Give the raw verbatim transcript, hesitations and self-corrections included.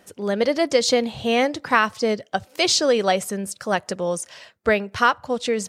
Limited edition, handcrafted, officially licensed collectibles bring pop culture's